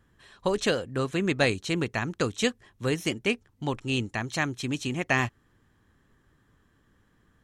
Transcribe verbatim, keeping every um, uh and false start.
hỗ trợ đối với mười bảy trên mười tám tổ chức với diện tích một nghìn tám trăm chín mươi chín ha.